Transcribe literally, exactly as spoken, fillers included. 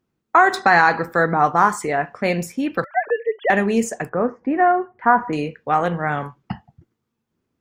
Art biographer Malvasia claims he preferred it to Genoese Agostino Tassi while in Rome.